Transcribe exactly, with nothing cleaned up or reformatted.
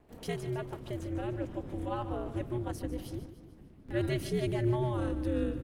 pied d'immeuble par pied d'immeuble pour pouvoir euh, répondre à ce défi. Le défi également euh, de